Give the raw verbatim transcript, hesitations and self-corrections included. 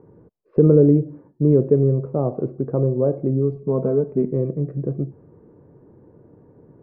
Similarly, neodymium glass is becoming widely used more directly in incandescent